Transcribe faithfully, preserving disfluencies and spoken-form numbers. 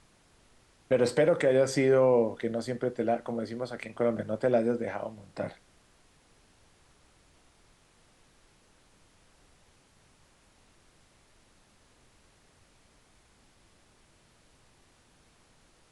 Pero espero que haya sido, que no siempre te la, como decimos aquí en Colombia, no te la hayas dejado montar.